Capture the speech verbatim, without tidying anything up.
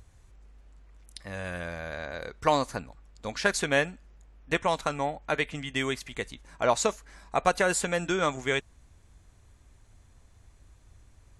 euh, plan d'entraînement. Donc chaque semaine, des plans d'entraînement avec une vidéo explicative. Alors sauf à partir de la semaine deux, hein, vous verrez